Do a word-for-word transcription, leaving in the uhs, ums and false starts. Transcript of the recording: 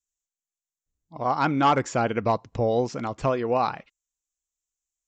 Well, I'm not excited about the polls, and I'll tell you why.